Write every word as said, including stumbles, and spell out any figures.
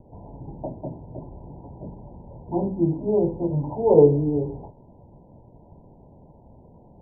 Once you hear a certain chord, you